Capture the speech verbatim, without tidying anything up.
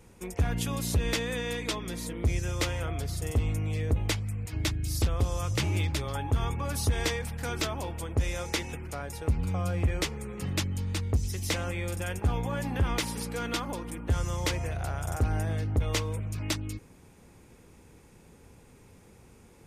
That you'll say you're missing me the way I'm missing you. So I'll keep your number safe, cause I hope one day I'll get the pride to call you, to tell you that no one else is gonna hold you down the way that I do.